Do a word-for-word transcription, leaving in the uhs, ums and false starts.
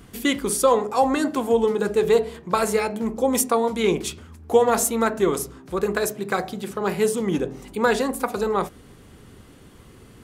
Amplifica o som, aumenta o volume da T V baseado em como está o ambiente. Como assim, Matheus? Vou tentar explicar aqui de forma resumida. Imagina que você está fazendo uma